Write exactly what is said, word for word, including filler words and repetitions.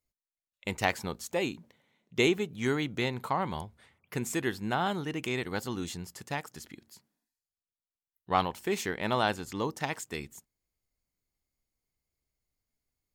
In Tax Notes State, David Uri Ben Carmel considers non-litigated resolutions to tax disputes. Ronald Fisher analyzes low tax states